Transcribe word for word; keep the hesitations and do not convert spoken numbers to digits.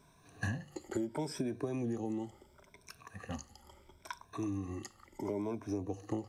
Hein? Ça dépend si c'est des poèmes ou des romans. D'accord. Hum, vraiment le plus important,